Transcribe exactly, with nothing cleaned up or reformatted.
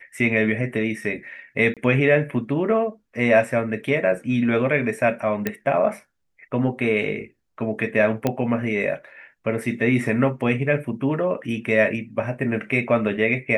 Si en el viaje te dicen, eh, puedes ir al futuro, eh, hacia donde quieras y luego regresar a donde estabas, como que, como que te da un poco más de idea. Pero si te dicen, no, puedes ir al futuro y que y vas a tener que, cuando llegues,